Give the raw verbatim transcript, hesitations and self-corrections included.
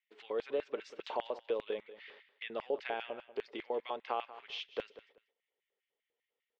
floors it is, but it's the tallest building in the whole town. There's the orb on top, which does